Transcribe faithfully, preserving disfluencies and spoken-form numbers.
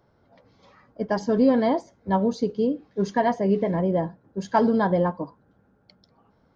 Eta zorionez, nagusiki, euskaraz egiten ari da, euskalduna delako.